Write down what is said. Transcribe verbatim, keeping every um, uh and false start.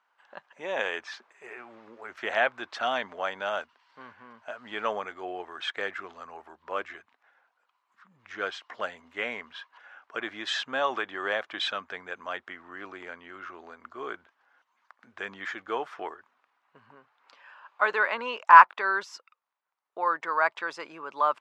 Yeah, it's it, if you have the time, why not? Mm-hmm. Um, you don't want to go over schedule and over budget just playing games. But if you smell that you're after something that might be really unusual and good, then you should go for it. Mm-hmm. Are there any actors or directors that you would love